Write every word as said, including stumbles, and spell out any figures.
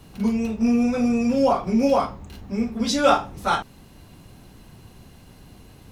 มึงมึงมึงมั่วมึงมั่วมึงกูไม่เชื่อสัตว์